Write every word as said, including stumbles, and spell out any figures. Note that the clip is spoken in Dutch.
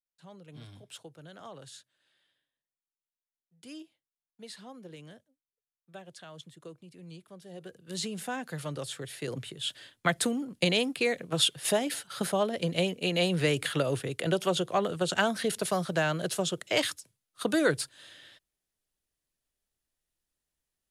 Handeling met mm. kopschoppen en alles. Die mishandelingen waren trouwens natuurlijk ook niet uniek, want we, hebben, we zien vaker van dat soort filmpjes. Maar toen, in één keer, was vijf gevallen in één, in één week, geloof ik. En dat was ook alle, was aangifte van gedaan. Het was ook echt gebeurd.